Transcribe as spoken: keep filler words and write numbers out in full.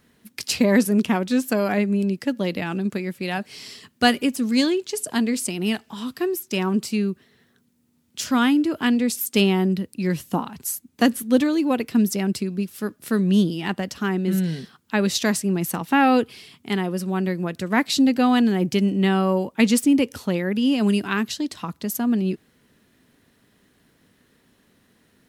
chairs and couches. So, I mean, you could lay down and put your feet up, but it's really just understanding. It all comes down to trying to understand your thoughts. That's literally what it comes down to. Be for, for me at that time is mm. I was stressing myself out and I was wondering what direction to go in and I didn't know. I just needed clarity. And when you actually talk to someone and you